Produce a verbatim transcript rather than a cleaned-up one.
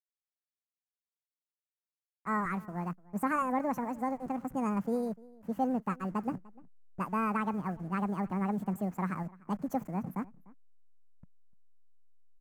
اه عارفه بقى ده بصراحه. انا برضو عشان مبقاش ظالم تامر حسني، انا في في فيلم بتاع البدله، لا ده ده عجبني قوي، ده عجبني قوي كمان، عجبني في تمثيله بصراحه قوي. ده اكيد شفته ده صح؟